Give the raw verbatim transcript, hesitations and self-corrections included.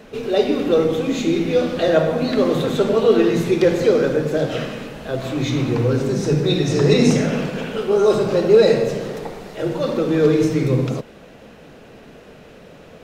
L'aiuto allo suicidio era punito allo stesso modo dell'istigazione, pensate al suicidio, con le stesse pene sedesi, sono cose ben diverse. È un conto che io istigo